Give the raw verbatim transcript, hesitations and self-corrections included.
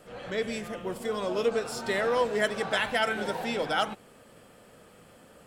maybe we're feeling a little bit sterile, we had to get back out into the field. Out